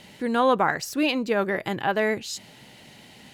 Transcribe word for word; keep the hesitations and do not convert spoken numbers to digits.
granola bar, sweetened yogurt, and other sh-